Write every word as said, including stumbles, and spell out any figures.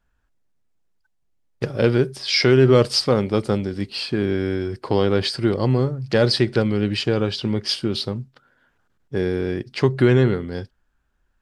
Ya evet, şöyle bir artısı var zaten dedik, eee, kolaylaştırıyor ama gerçekten böyle bir şey araştırmak istiyorsam eee, çok güvenemiyorum ya.